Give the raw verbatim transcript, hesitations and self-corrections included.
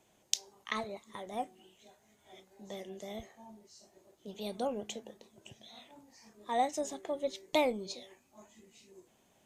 Ale, ale będę, nie wiadomo czy będę, ale to zapowiedź będzie.